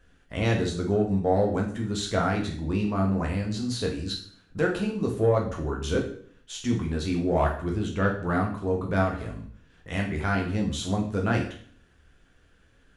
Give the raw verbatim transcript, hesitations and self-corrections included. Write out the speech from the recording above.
And as the golden ball went through the sky to gleam on lands and cities, there came the fog towards it, stooping as he walked with his dark brown cloak about him, and behind him slunk the knight.